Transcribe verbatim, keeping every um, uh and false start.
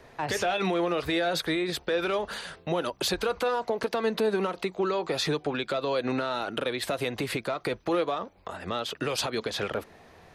¿Qué tal? Muy buenos días, Cris, Pedro. Bueno, se trata concretamente de un artículo que ha sido publicado en una revista científica que prueba, además, lo sabio que es el reflejo.